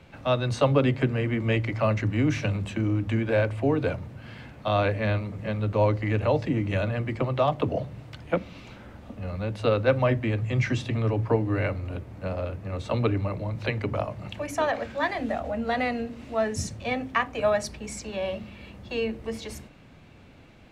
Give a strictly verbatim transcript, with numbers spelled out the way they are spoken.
uh, then somebody could maybe make a contribution to do that for them. Uh, and, and the dog could get healthy again and become adoptable. Yep. You know, that's, uh, that might be an interesting little program that uh, you know, somebody might want to think about. We saw that with Lennon, though. When Lennon was in at the O S P C A, he was just